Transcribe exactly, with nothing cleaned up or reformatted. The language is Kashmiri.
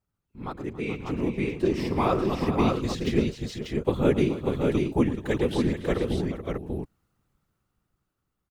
مغربی جنوبی تہٕ شمال مغربی حصہٕ چھِ پہاڑی پہاڑی کُلۍ کٹٮ۪و سۭتۍ بھرپور